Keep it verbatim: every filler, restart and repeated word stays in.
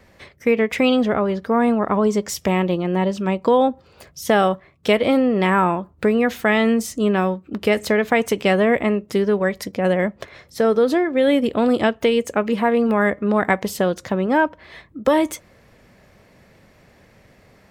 Creator trainings, we're always growing, we're always expanding, and that is my goal. So get in now, bring your friends, you know, get certified together and do the work together. So those are really the only updates. I'll be having more, more episodes coming up, but